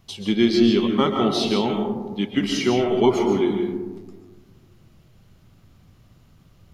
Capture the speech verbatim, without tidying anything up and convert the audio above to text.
des désirs inconscients, des pulsions refoulées.